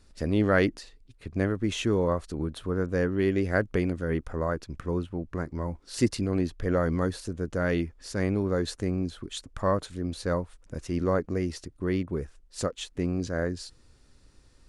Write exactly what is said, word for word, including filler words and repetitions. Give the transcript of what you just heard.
At any rate, he could never be sure afterwards whether there really had been a very polite and plausible Blackmore, sitting on his pillow most of the day, saying all those things which the part of himself that he liked least agreed with, such things as,